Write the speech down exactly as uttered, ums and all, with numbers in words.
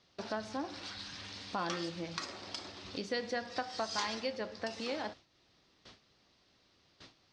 हल्का सा पानी है। इसे जब तक पकाएंगे जब तक ये